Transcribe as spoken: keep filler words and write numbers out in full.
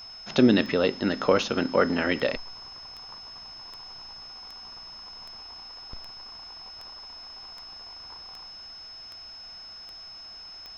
to manipulate in the course of an ordinary day.